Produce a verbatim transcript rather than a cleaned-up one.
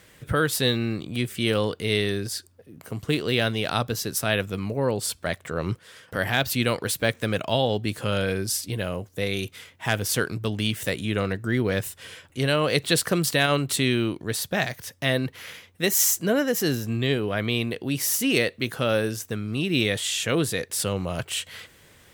the person you feel is completely on the opposite side of the moral spectrum. Perhaps you don't respect them at all because, you know, they have a certain belief that you don't agree with. You know, it just comes down to respect. And this, none of this is new. I mean, we see it because the media shows it so much.